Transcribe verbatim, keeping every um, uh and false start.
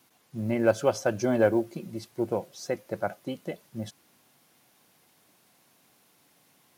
Nella sua stagione da rookie disputò sette partite, nessuna